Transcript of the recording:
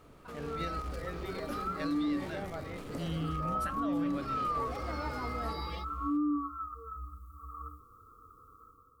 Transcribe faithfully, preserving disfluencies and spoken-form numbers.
en viên en viên thì mua sẵn rồi.